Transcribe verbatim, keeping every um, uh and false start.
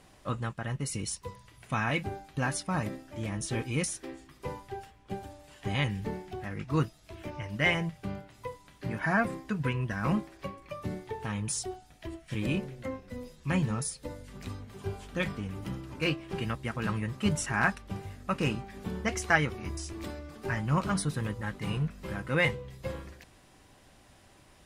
Huwag ng parenthesis. five plus five. The answer is ten. Very good. And then, you have to bring down times three minus thirteen. Okay, kinopya ko lang yun, kids, ha? Okay, next tayo, kids. Ano ang susunod nating gagawin?